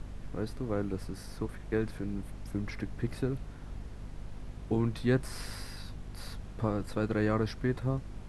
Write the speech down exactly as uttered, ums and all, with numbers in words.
Weißt du, weil das ist so viel Geld für ein, für ein Stück Pixel. Und jetzt, paar, zwei, drei Jahre später,